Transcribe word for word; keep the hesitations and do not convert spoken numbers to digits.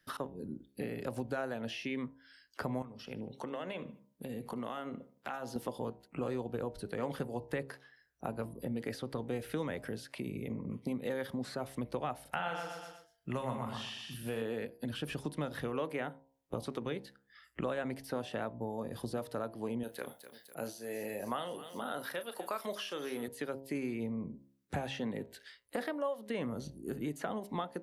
עבודה לאנשים כמונו שהיינו קולנוענים, קולנוען אז לפחות לא היו הרבה אופציות, היום חברות טק אגב הם מגייסות הרבה פילמקרס כי הם נותנים ערך מוסף מטורף, אז לא ממש, ואני חושב שחוץ מארכיאולוגיה בארצות הברית לא היה מקצוע שהיה בו אחוזי אבטלה גבוהים יותר, אז אמרנו מה חבר'ה כל כך מוכשרים, יצירתיים, passionate, איך הם לא עובדים? אז יצרנו מרקט